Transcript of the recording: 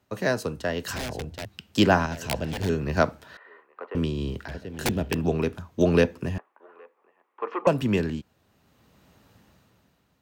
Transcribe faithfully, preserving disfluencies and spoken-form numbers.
ก็แค่สนใจข่าวกีฬาข่าวบันเทิงนะครับก็จะมีขึ้นมาเป็นวงเล็บวงเล็บนะฮะผลฟุตบอลพรีเมียร์ลีก